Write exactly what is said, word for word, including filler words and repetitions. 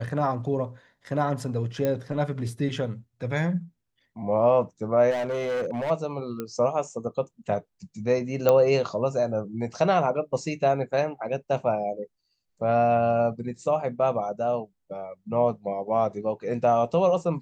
خناقه عن كوره، خناقه عن سندوتشات، خناقه في بلاي ستيشن، انت فاهم. ما آه، بتبقى يعني معظم ال- الصراحة الصداقات بتاعت ابتدائي دي اللي هو ايه، خلاص احنا بنتخانق على حاجات بسيطة يعني، فاهم، حاجات تافهة يعني. فبنتصاحب بقى بعدها وبنقعد مع بعض بقى وكده. انت يعتبر اصلا